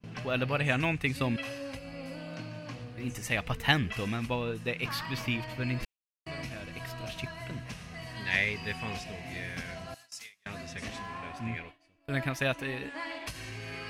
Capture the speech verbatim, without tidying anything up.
Eller var det här någonting som, inte säga patent då, men var det exklusivt för Nintendo med de här extra chippen? Nej, det fanns nog eh, Sega hade säkert sådana lösningar också. Så jag kan säga att eh,